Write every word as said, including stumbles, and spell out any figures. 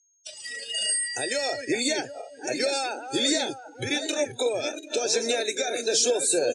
Алло, Илья! Алло, Илья! Бери трубку! Тоже мне олигарх нашелся!